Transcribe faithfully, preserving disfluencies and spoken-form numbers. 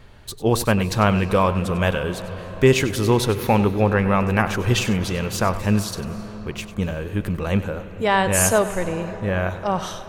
or spending time in the gardens or meadows, Beatrix was also fond of wandering around the Natural History Museum of South Kensington, which, you know, who can blame her? Yeah, it's yeah. so pretty. Yeah. Oh,